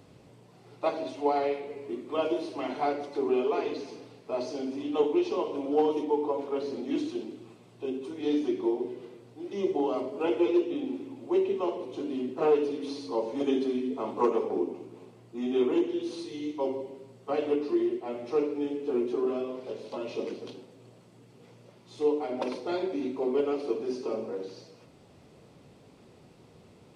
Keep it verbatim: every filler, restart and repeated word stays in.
That is why it gladdens my heart to realize that since the inauguration of the World Igbo Congress in Houston two years ago, Ndi Igbo have gradually been waking up to the imperatives of unity and brotherhood in a raging sea of bigotry and threatening territorial expansionism. So I must thank the conveners of this Congress